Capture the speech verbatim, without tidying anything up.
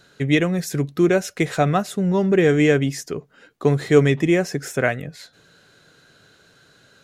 Se vieron estructuras que jamás un hombre había visto, con geometrías extrañas.